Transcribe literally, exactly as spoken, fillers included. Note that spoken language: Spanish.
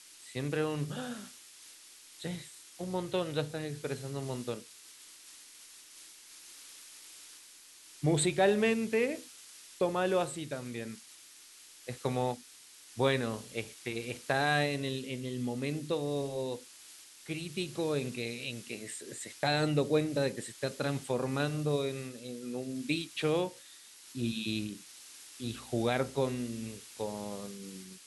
Siempre un... ¡Ah! Yes, un montón, ya estás expresando un montón. Musicalmente, tómalo así también. Es como, bueno, este, está en el, en el momento crítico en que, en que se se está dando cuenta de que se está transformando en, en un bicho y, y jugar con, con